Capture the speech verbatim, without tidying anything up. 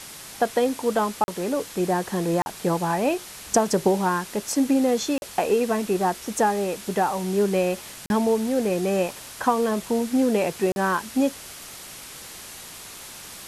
တသိန်းကိုတောင်ပေါက်တယ်လို့ဒေတာခန့်တွေကပြောပါတယ်။ကြောက်ကြပိုးဟာကချင်ပြည်နယ်ရှိအေးပိုင်းဒေတာဖြစ်ကြတဲ့ဘူတာအောင်မြို့နယ်၊ငမိုမြို့နယ်နဲ့ခေါင်လန်ဖူးမြို့နယ်အတွင်းကမြစ်